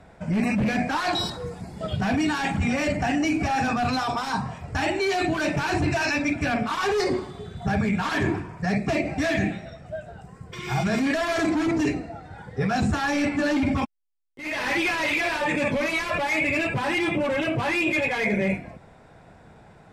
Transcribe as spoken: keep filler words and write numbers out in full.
இது கேட்டால் தமிழ்நாட்டிலே தண்ணிக்காக வரலாமா? தண்ணியை கூட காசுக்காக விற்கிற நாடு தமிழ்நாடு. கேடு. அவரிட ஒரு கூத்து விவசாயத்தில் இப்ப அதிகாரிகள் அதுக்கு துணையா பயந்துக்கிட்டு பதவி போடணும் பதவிக்கு கிடைக்குது.